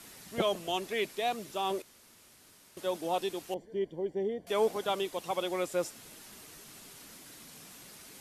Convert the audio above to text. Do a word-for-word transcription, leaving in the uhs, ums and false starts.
প্ৰিয় মন্ত্ৰী টেম জাং তেওঁ গুৱাহাটীত উপস্থিত হৈছেহি তেওঁৰ সৈতে আমি কথা পাতিবলৈ চেষ্টা